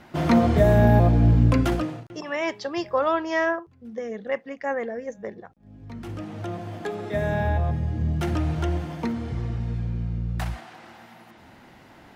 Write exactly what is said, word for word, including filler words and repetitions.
Y me he hecho mi colonia de réplica de la Vía Esmeralda.